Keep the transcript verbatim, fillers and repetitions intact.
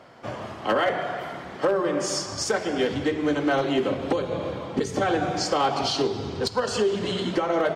All right? Irwin's second year, he didn't win a medal either, but his talent started to show. His first year, he, he got out at